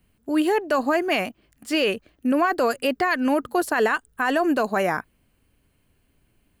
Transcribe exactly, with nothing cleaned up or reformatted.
ᱩᱭᱦᱟᱹᱨ ᱫᱚᱦᱚᱭ ᱢᱮ ᱡᱮ ᱱᱚᱶᱟ ᱫᱚ ᱮᱴᱟᱜ ᱱᱳᱴ ᱠᱚ ᱥᱟᱞᱟᱜ ᱟᱞᱚᱢ ᱫᱚᱦᱚᱭᱟ ᱾